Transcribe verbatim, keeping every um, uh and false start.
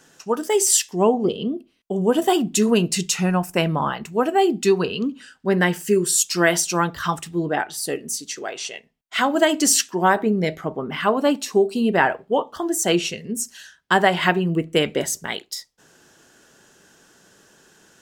What are they scrolling or what are they doing to turn off their mind? What are they doing when they feel stressed or uncomfortable about a certain situation? How are they describing their problem? How are they talking about it? What conversations are they having with their best mate?